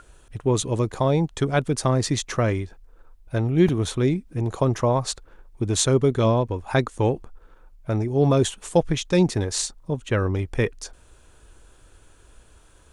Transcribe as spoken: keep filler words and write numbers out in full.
It was of a kind to advertise his trade, and ludicrously in contrast with the sober garb of Hagthorpe and the almost foppish daintiness of Jeremy Pitt.